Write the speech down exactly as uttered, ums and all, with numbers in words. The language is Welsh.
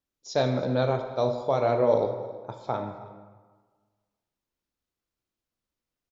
Sem yn yr ardal chwarae rôl, a pham?